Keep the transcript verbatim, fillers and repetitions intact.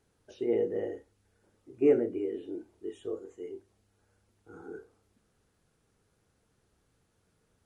say the gala days and this sort of thing. Uh,